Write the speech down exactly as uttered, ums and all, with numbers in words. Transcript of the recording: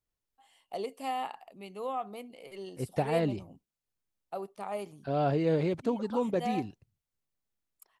قالتها بنوع من السخرية التعالي. منهم او التعالي. اه، هي هي في بتوجد لهم واحدة، بديل.